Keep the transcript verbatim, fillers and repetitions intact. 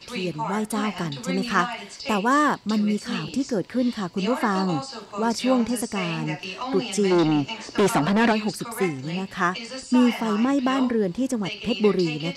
เทียนไหว้เจ้ากันใช่ไหมคะแต่ว่ามันมีข่าวที่เกิดขึ้นค่ะคุณผู้ฟังว่าช่วงเทศกาลตรุษจีนปีสองพันห้าร้อยหกสิบสี่นี่นะคะมีไฟไหม้บ้านเรือนที่จังหวัดเพชรบุรี